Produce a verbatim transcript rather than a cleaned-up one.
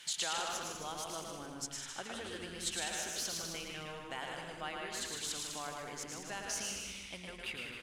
jobs of lost loved ones. Others are living the stress of someone they know battling a virus where so far there is no vaccine and no cure.